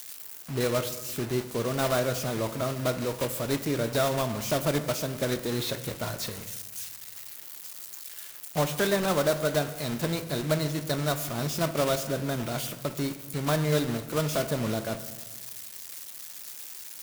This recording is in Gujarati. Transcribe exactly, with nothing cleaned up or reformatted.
બે વર્ષ સુધી કોરોના વાયરસના લોકડાઉન બાદ લોકો ફરીથી રજાઓમાં મુસાફરી પસંદ કરે તેવી શક્યતા છે. ઓસ્ટ્રેલિયાના વડાપ્રધાન એન્થની એલ્બનીઝી તેમના ફ્રાન્સના પ્રવાસ દરમિયાન રાષ્ટ્રપતિ ઇમાન્યુએલ મેક્રોન સાથે મુલાકાત